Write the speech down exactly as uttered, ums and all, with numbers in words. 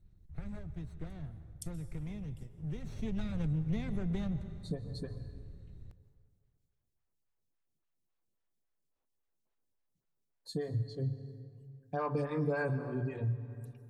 I hope it's gone for the community. This should not have never been... Sí, sí. Sì, sì. Eh vabbè, l'inverno, voglio dire.